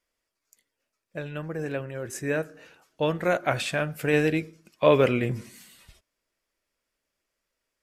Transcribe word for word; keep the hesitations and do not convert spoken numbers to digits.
El nombre de la universidad honra a Jan Frederik Oberlin.